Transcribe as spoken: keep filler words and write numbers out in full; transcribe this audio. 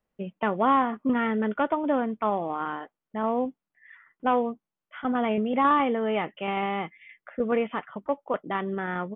แต่ว่างานมันก็ต้องเดินต่ออะแล้วเราทำอะไรไม่ได้เลยอะแกคือบริษัทเขาก็กดดันมา